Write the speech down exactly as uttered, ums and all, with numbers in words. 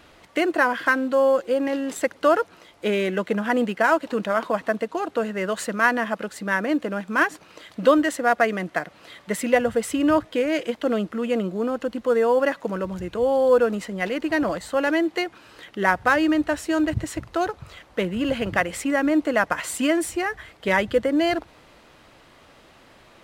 estén trabajando en el sector. Eh, lo que nos han indicado que este es un trabajo bastante corto, es de dos semanas aproximadamente, no es más, donde se va a pavimentar. Decirle a los vecinos que esto no incluye ningún otro tipo de obras como lomos de toro ni señalética, no, es solamente la pavimentación de este sector, pedirles encarecidamente la paciencia que hay que tener.